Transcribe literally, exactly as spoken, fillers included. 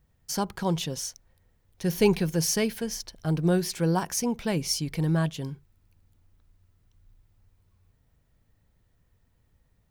subconscious, to think of the safest and most relaxing place you can imagine.